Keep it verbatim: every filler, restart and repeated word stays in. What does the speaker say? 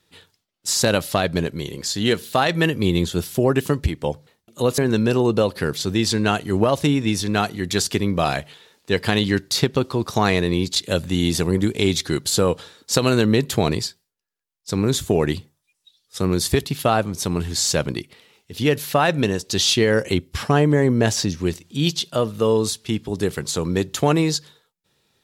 set up five-minute meetings. So you have five-minute meetings with four different people. Let's say in the middle of the bell curve. So these are not your wealthy. These are not your just getting by. They're kind of your typical client in each of these. And we're going to do age groups. So someone in their mid-twenties, someone who's forty, someone who's fifty-five, and someone who's seventy. If you had five minutes to share a primary message with each of those people different, so mid-twenties,